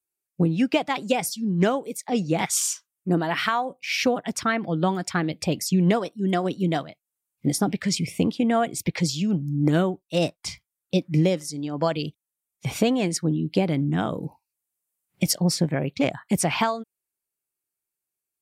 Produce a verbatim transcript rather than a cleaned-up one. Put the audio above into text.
When you get that yes, you know it's a yes. No matter how short a time or long a time it takes, you know it, you know it, you know it. And it's not because you think you know it, it's because you know it. It lives in your body. The thing is, when you get a no, it's also very clear. It's a hell.